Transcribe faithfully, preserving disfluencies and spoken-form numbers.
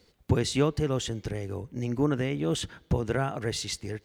Pues yo te los entrego, ninguno de ellos podrá resistirte.